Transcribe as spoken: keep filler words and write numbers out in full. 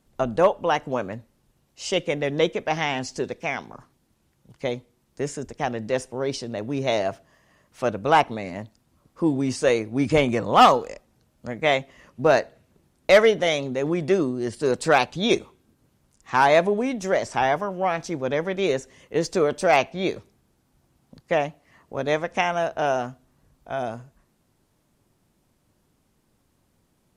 adult black women shaking their naked behinds to the camera. Okay? This is the kind of desperation that we have for the black man who we say we can't get along with. Okay? But everything that we do is to attract you. However we dress, however raunchy, whatever it is, is to attract you. Okay? Whatever kind of uh, uh,